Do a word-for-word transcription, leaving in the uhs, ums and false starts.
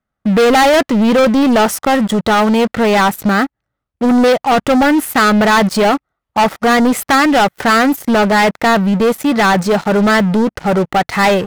बेलायत विरोधी लस्कर जुटाउने प्रयासमा उनले अटोमन साम्राज्य, अफगानिस्तान र फ्रान्स लगायतका विदेशी राज्यहरूमा दूतहरू पठाए।